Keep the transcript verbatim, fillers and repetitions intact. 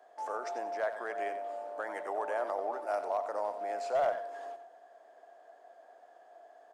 first, and Jack Ridley would bring the door down, hold it, and I'd lock it on from the inside.